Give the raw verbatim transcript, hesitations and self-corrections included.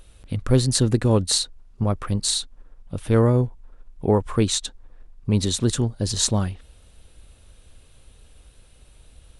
In presence of the gods, my prince, a pharaoh or a priest means as little as a slave.